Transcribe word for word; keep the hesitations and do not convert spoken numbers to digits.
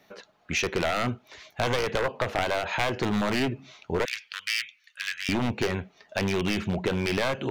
بشكل عام. هذا يتوقف على حالة المريض ورأي الطبيب الذي يمكن أن يضيف مكملات